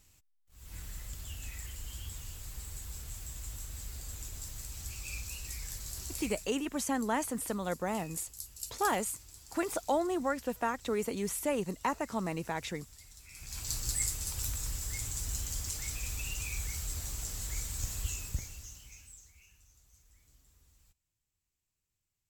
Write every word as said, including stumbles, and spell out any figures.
to eighty percent less than similar brands. Plus, Quince only works with factories that use safe and ethical manufacturing.